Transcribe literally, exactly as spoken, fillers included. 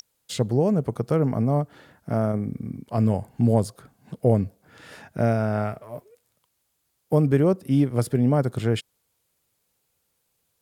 шаблоны, по которым оно, оно, мозг, он, он берет и воспринимает окружающее.